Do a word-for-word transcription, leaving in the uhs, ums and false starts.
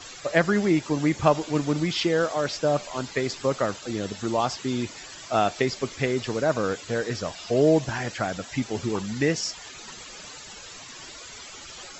every week when we pub when, when we share our stuff on Facebook, our you know the Brulosophy uh, Facebook page or whatever, there is a whole diatribe of people who are mis